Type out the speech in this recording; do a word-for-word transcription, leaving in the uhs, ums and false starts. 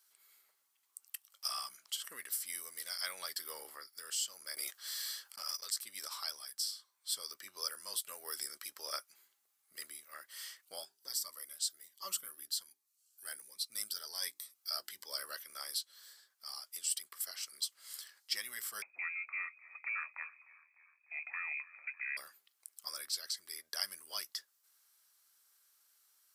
Um, just going to read a few. I mean, I, I don't like to go over, there are so many. Uh, let's give you the highlights. So the people that are most noteworthy and the people that maybe are, well, that's not very nice of me. I'm just going to read some random ones. Names that I like, uh, people I recognize, uh, interesting professions. January first, on that exact same day, Diamond White.